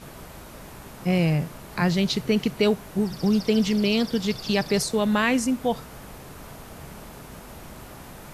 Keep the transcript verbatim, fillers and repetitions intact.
É, a gente tem que ter o, o, o entendimento de que a pessoa mais importante